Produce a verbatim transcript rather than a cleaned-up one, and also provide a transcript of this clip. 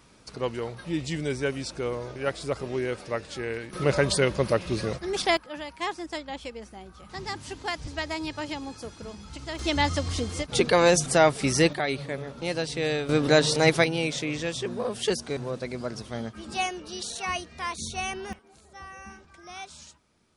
Robią. Jej dziwne zjawisko, jak się zachowuje w trakcie mechanicznego kontaktu z nią. Myślę, że każdy coś dla siebie znajdzie. No na przykład zbadanie poziomu cukru. Czy ktoś nie ma cukrzycy? Ciekawa jest cała fizyka i chemia. Nie da się wybrać najfajniejszej rzeczy, bo wszystko było takie bardzo fajne. Widziałem dzisiaj tasiemca, kleszcz.